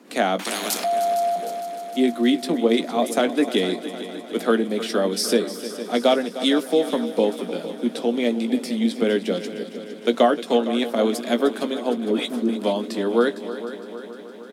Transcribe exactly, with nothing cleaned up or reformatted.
cab. He agreed to wait outside the gate with her to make sure I was safe. I got an earful from both of them, who told me I needed to use better judgment. The guard told me if I was ever coming home late from doing volunteer work,